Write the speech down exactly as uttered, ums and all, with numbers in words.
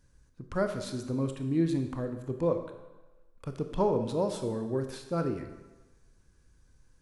The preface is the most amusing part of the book, but the poems also are worth studying.